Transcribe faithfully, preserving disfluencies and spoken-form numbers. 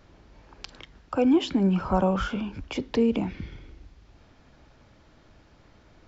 конечно нехороший четыре